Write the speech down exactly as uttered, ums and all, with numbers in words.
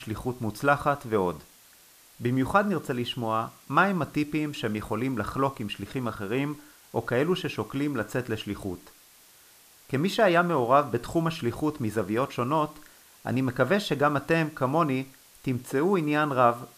שליחות מוצלחת ועוד. במיוחד נרצה לשמוע מהם הטיפים שהם יכולים לחלוק עם שליחים אחרים או כאלו ששוקלים לצאת לשליחות. כמי שהיה מעורב בתחום השליחות מזוויות שונות, אני מקווה שגם אתם, כמוני, תמצאו עניין רב